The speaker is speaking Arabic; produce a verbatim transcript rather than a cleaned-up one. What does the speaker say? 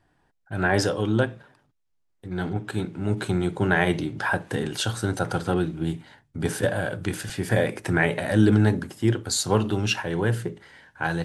انا عايز اقول لك ان ممكن ممكن يكون عادي، حتى الشخص اللي انت هترتبط بيه بفئة بف- في فئة اجتماعية اقل منك بكتير، بس برضه مش هيوافق